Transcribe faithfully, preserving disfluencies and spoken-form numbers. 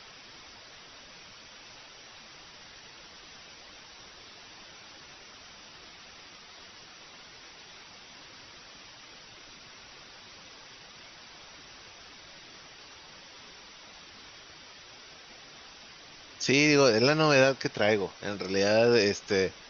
Sí, digo, es la novedad que traigo. En realidad, este,